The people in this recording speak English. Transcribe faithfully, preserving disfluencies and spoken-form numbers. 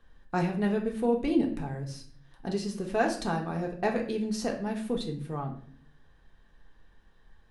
I have never before been at Paris, and it is the first time I have ever even set my foot in France.